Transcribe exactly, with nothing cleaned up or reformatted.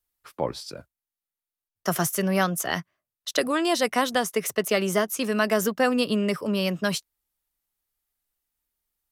w Polsce. To fascynujące. Szczególnie, że każda z tych specjalizacji wymaga zupełnie innych umiejętności.